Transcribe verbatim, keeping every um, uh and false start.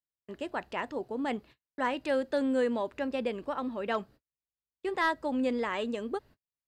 kế hoạch trả thù của mình, loại trừ từng người một trong gia đình của ông hội đồng. Chúng ta cùng nhìn lại những bức